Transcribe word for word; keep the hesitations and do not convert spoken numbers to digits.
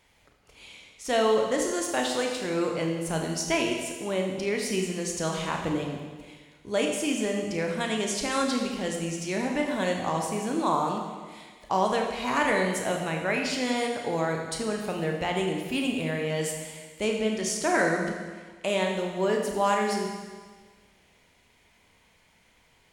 So this is especially true in southern states when deer season is still happening. Late season deer hunting is challenging because these deer have been hunted all season long. All their patterns of migration or to and from their bedding and feeding areas, they've been disturbed, and the woods, waters, and